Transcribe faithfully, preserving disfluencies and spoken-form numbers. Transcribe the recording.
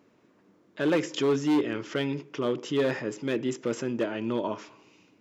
Alex Josey and Frank Cloutier has met this person that I know of